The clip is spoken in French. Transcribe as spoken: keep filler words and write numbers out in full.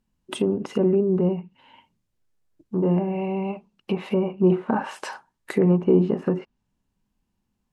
d'une- c'est l'une des, des effets néfastes que l'intelligence artificielle